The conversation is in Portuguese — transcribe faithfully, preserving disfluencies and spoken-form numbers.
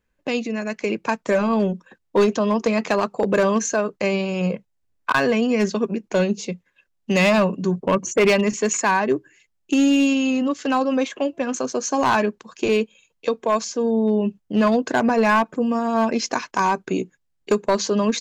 depende, né, daquele patrão, ou então não tem aquela cobrança é, além exorbitante, né, do quanto seria necessário, e no final do mês compensa o seu salário, porque eu posso não trabalhar para uma startup, eu posso não